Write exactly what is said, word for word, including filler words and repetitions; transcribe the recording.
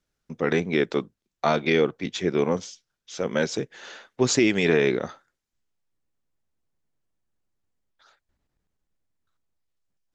पढ़ेंगे तो आगे और पीछे दोनों स- समय से वो सेम ही रहेगा।